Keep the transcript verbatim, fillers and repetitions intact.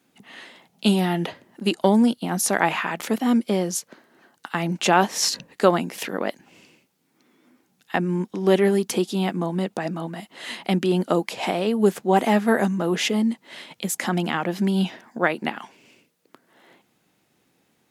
And the only answer I had for them is, I'm just going through it. I'm literally taking it moment by moment and being okay with whatever emotion is coming out of me right now.